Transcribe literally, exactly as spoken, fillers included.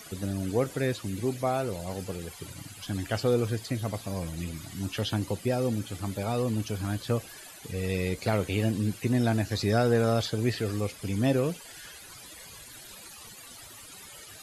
puede tener un WordPress, un Drupal o algo por el estilo. Pues en el caso de los exchanges ha pasado lo mismo. Muchos han copiado, muchos han pegado, muchos han hecho, eh, claro, que tienen la necesidad de dar servicios los primeros.